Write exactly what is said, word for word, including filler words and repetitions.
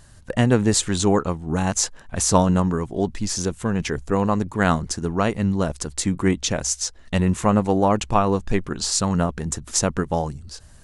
the end of this resort of rats, I saw a number of old pieces of furniture thrown on the ground to the right and left of two great chests, and in front of a large pile of papers sewn up into separate volumes.